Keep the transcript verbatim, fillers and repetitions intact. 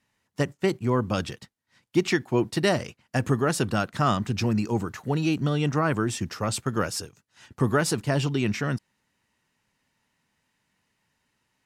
that fit your budget. Get your quote today at Progressive dot com to join the over twenty-eight million drivers who trust Progressive. Progressive Casualty Insurance.